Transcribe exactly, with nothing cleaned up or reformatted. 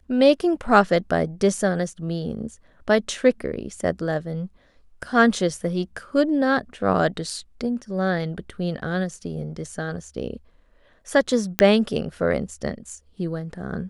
"Making profit by dishonest means, by trickery," said Levin, conscious that he could not draw a distinct line between honesty and dishonesty. "Such as banking, for instance," he went on.